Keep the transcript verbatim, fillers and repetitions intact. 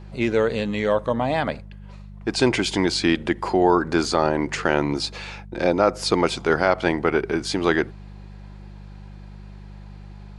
either in New York or Miami. It's interesting to see decor design trends, and not so much that they're happening, but it, it seems like it